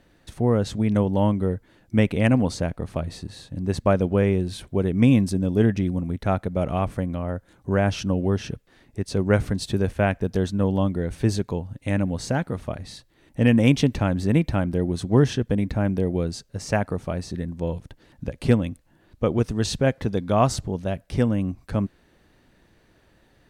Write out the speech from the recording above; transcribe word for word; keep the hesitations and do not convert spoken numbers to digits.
For us, we no longer make animal sacrifices. And this, by the way, is what it means in the liturgy when we talk about offering our rational worship. It's a reference to the fact that there's no longer a physical animal sacrifice. And in ancient times, anytime there was worship, anytime there was a sacrifice, it involved that killing. But with respect to the gospel, that killing comes